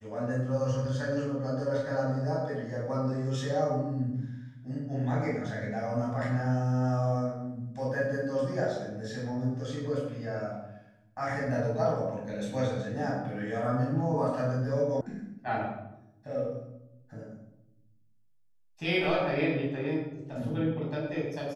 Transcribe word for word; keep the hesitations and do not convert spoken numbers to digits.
Igual dentro de dos o tres años me planteo la escala media, pero ya cuando yo sea un, un, un máquina, o sea, que te haga una página potente en dos días. En ese momento sí puedes pillar a gente a tu cargo, porque les puedes enseñar, pero yo ahora mismo bastante tengo con... Claro. Sí, no, está bien, y está bien, está súper importante. O sea,